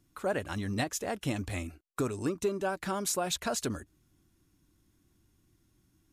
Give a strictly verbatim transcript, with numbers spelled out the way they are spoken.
credit on your next ad campaign. Go to linkedin dot com slash customer.